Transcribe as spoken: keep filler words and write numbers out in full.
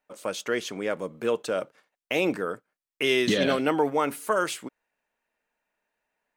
frustration. We have a built up anger is, yeah. you know, number one, first,